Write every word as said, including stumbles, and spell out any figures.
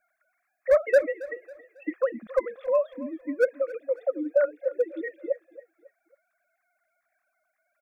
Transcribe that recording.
Rápidamente, Cifuentes comenzó a asumir diversas responsabilidades en la iglesia.